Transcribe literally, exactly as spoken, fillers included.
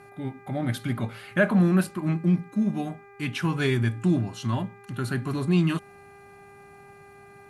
¿Cómo me explico? Era como un, un, un cubo hecho de, de tubos, ¿no? Entonces ahí pues los niños